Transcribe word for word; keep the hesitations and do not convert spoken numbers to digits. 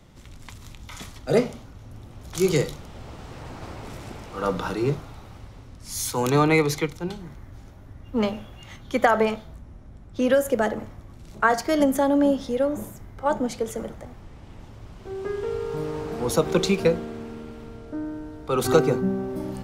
अरे ये क्या है? बड़ा भारी है। सोने होने के बिस्किट तो नहीं? नहीं, किताबें हीरोज के बारे में। आजकल इंसानों में हीरोज बहुत मुश्किल से मिलते हैं। वो सब तो ठीक है, पर उसका क्या?